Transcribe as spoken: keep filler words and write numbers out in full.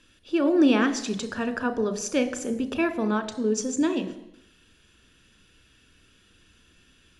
He only asked you to cut a couple of sticks and be careful not to lose his knife.